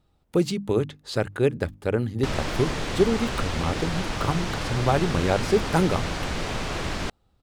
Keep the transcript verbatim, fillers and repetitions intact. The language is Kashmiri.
پٔزۍ پٲٹھۍ سرکٲرۍ دفترن ہٕنٛد طرفہٕ ضروری خدماتن ہٕنٛدِ کم گژھن والہِ معیارٕ سۭتۍ تنگ آمُت ۔